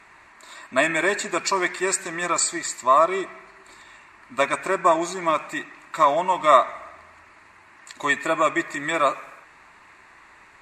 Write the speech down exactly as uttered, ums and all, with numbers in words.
Naime, reći da čovjek jeste mjera svih stvari, da ga treba uzimati kao onoga koji treba biti mjera